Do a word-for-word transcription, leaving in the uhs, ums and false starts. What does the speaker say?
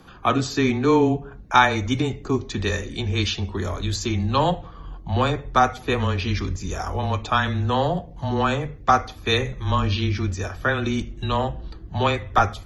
How to say no, I didn't cook today in Haitian Creole. You say non, moi pas fait manger jodi a. One more time, non, moi pas fait manger jodi a. Friendly, non, moi pas